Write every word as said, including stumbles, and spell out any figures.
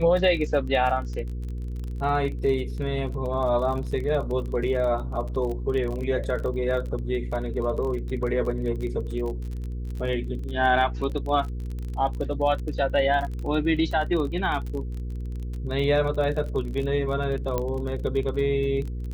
हो जाएगी सब्जी आराम से। हाँ इतने इसमें हाँ, आराम से क्या बहुत बढ़िया। आप तो पूरे उंगलियां चाटोगे यार सब्जी खाने के बाद, वो इतनी बढ़िया बन जाएगी सब्जी वो पनीर की। यार आपको तो बहुत आपको तो बहुत कुछ आता है यार। और भी डिश आती होगी ना आपको? नहीं यार मैं तो ऐसा कुछ भी नहीं बना लेता हूँ, मैं कभी कभी